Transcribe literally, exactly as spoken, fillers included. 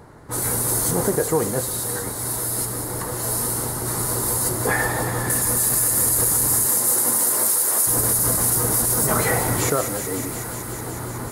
I don't think that's really necessary. Okay, sharpen that baby.